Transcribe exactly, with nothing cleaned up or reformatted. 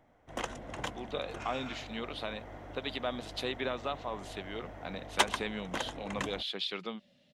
Burada aynı düşünüyoruz. Hani tabii ki ben mesela çayı biraz daha fazla seviyorum. Hani sen sevmiyormuşsun. Ona biraz şaşırdım.